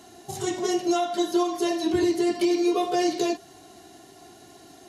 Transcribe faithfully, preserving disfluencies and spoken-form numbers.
Fragmenten, Aggression, Sensibilität gegenüber Fähigkeit.